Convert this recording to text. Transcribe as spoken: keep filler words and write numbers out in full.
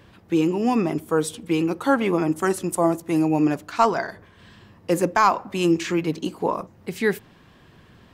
being a woman, first being a curvy woman, first and foremost being a woman of color, is about being treated equal. If you're